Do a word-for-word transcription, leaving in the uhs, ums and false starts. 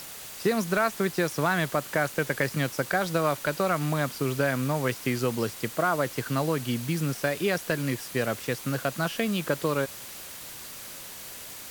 Всем здравствуйте, с вами подкаст «Это коснется каждого», в котором мы обсуждаем новости из области права, технологий, бизнеса и остальных сфер общественных отношений, которые